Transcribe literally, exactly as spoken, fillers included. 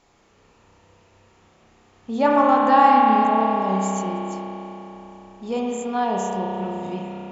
Я молодая нейронная сеть, я не знаю слов любви.